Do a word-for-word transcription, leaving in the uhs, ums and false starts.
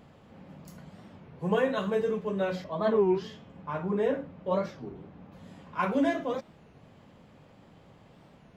হুমায়ুন আহমেদের উপন্যাস অমানুষ আগুনের পরশমণি। আগুনের